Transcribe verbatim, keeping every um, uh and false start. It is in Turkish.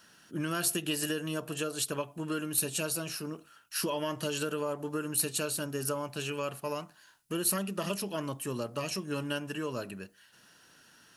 Üniversite gezilerini yapacağız. İşte bak bu bölümü seçersen şunu şu avantajları var. Bu bölümü seçersen dezavantajı var falan. Böyle sanki daha çok anlatıyorlar, daha çok yönlendiriyorlar gibi.